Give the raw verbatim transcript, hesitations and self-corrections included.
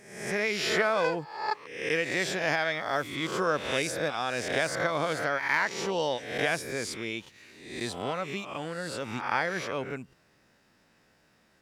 Today's show, in addition to having our future replacement on as guest co-host, our actual guest this week is one of the owners of the Irish Open